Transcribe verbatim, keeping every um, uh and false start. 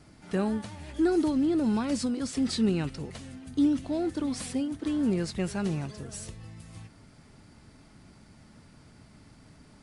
Então, não domino mais o meu sentimento. Encontro-o sempre em meus pensamentos.